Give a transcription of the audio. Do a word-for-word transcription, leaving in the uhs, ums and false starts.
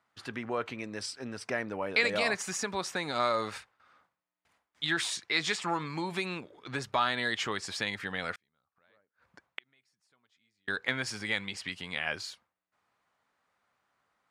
to be working in this in this game the way that and they again are. It's the simplest thing of you're it's just removing this binary choice of saying if you're male or female, right? right it makes it so much easier, and this is again me speaking as